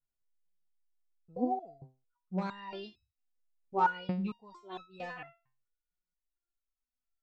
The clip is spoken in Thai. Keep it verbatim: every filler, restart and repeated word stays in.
โอ้ why why ยูโกสลาเวียค่ะ